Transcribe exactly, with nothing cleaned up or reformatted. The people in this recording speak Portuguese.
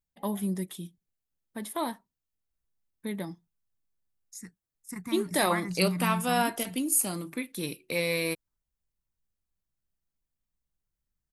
ouvindo aqui. Pode falar, perdão. Você tem, você guarda Então, eu dinheiro tava até mensalmente? pensando, por quê?